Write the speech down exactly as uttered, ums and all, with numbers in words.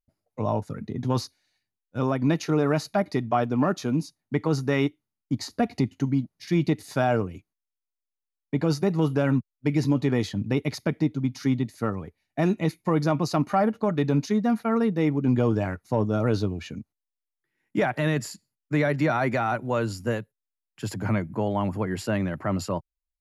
authority. It was uh, like naturally respected by the merchants because they expected to be treated fairly. Because that was their biggest motivation. They expected to be treated fairly. And if, for example, some private court didn't treat them fairly, they wouldn't go there for the resolution. Yeah, and it's the idea I got was that, just to kind of go along with what you're saying there, Přemysl,